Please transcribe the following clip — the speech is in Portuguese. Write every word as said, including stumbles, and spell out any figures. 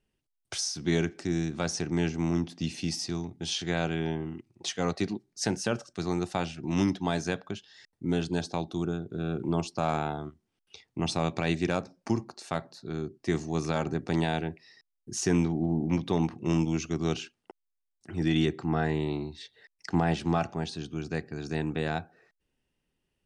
perceber que vai ser mesmo muito difícil chegar, eh, chegar ao título, sendo certo que depois ele ainda faz muito mais épocas, mas nesta altura eh, não está, não estava para aí virado, porque de facto eh, teve o azar de apanhar, sendo o, o Mutombo um dos jogadores, eu diria que mais, que mais marcam estas duas décadas da N B A,